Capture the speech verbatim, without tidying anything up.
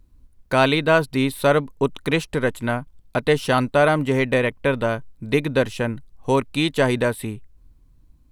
ਕਾਲੀਦਾਸ ਦੀ ਸਰਬ-ਉਤਕ੍ਰਿਸ਼ਟ ਰਚਨਾ ਅਤੇ ਸ਼ਾਂਤਾਰਾਮ ਜਿਹੇ ਡਾਇਰੈਕਟਰ ਦਾ ਦਿਗਦਰਸ਼ਨ ਹੋਰ ਕੀ ਚਾਹੀਦਾ ਸੀ?.